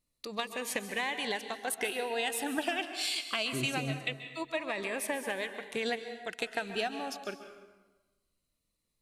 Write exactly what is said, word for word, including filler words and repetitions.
Tú vas a sembrar y las papas que yo voy a sembrar, ahí sí, sí van a ser súper valiosas, a ver por qué, la, por qué cambiamos, por